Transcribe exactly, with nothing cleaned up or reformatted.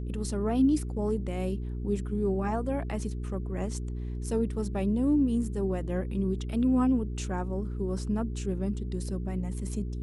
It was a rainy, squally day, which grew wilder as it progressed, so it was by no means the weather in which anyone would travel who was not driven to do so by necessity.